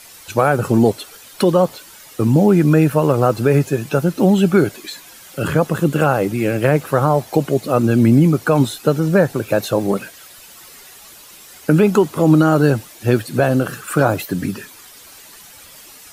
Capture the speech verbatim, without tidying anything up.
zwaardige lot, totdat een mooie meevaller laat weten dat het onze beurt is. Een grappige draai die een rijk verhaal koppelt aan de minieme kans dat het werkelijkheid zal worden. Een winkelpromenade heeft weinig fraais te bieden.